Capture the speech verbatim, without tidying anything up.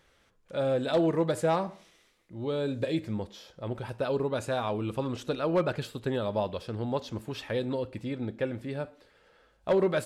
آه لاول ربع ساعه والبقيه الماتش، ممكن حتى اول ربع ساعه واللي فاضل من الشوط الاول، بعد كده الشوط الثاني على بعضه، عشان هو ماتش ما فيهوش حقيقه نقط كتير نتكلم فيها. اول ربع